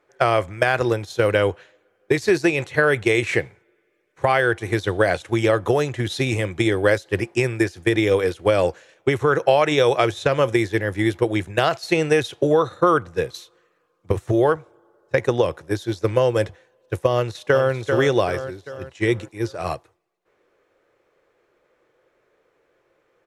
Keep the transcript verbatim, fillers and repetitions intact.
of Madeleine Soto. This is the interrogation prior to his arrest. We are going to see him be arrested in this video as well. We've heard audio of some of these interviews, but we've not seen this or heard this before. Take a look. This is the moment Stefan Stearns Stern, realizes Stern, the jig Stern. is up.